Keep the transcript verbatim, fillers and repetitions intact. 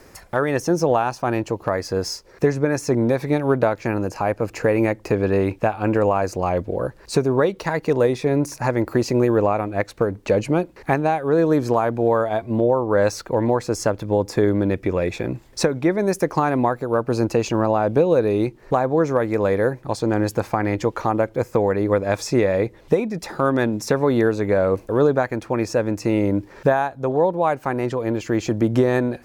Irina, since the last financial crisis, there's been a significant reduction in the type of trading activity that underlies LIBOR. So the rate calculations have increasingly relied on expert judgment, and that really leaves LIBOR at more risk or more susceptible to manipulation. So given this decline in market representation and reliability, LIBOR's regulator, also known as the Financial Conduct Authority, or the F C A, they determined several years ago, really back in twenty seventeen, that the worldwide financial industry should begin